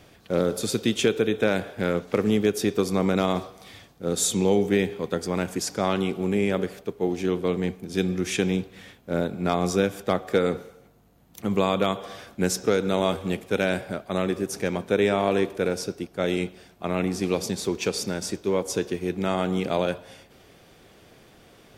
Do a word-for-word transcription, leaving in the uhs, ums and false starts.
Co se týče tedy té první věci, to znamená smlouvy o takzvané fiskální unii, abych to použil velmi zjednodušený název, tak vláda dnes projednala některé analytické materiály, které se týkají analýzy vlastně současné situace těch jednání, ale